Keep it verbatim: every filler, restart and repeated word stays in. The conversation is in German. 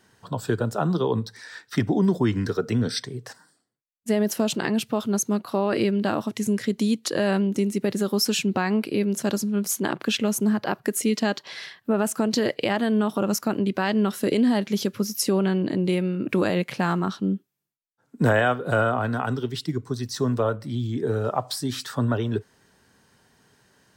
auch noch für ganz andere und viel beunruhigendere Dinge steht. Sie haben jetzt vorher schon angesprochen, dass Macron eben da auch auf diesen Kredit, ähm, den sie bei dieser russischen Bank eben zweitausendfünfzehn abgeschlossen hat, abgezielt hat. Aber was konnte er denn noch oder was konnten die beiden noch für inhaltliche Positionen in dem Duell klar machen? Naja, äh, eine andere wichtige Position war die äh, Absicht von Marine Le